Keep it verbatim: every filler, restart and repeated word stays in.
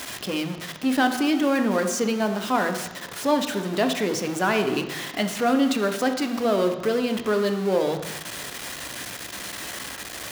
came, he found Theodora North sitting on the hearth, flushed with industrious anxiety, and thrown into reflected glow of brilliant Berlin wool.